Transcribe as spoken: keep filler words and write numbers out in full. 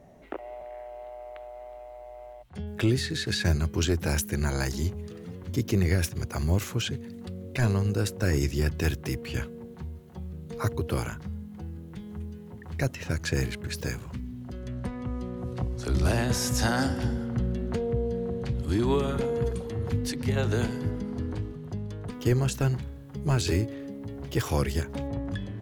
Κλείσεις εσένα που ζητάς την αλλαγή και κυνηγάς τη μεταμόρφωση κάνοντας τα ίδια τερτύπια. Άκου τώρα. Κάτι θα ξέρεις, πιστεύω. The last time we were together. Και ήμασταν μαζί και χώρια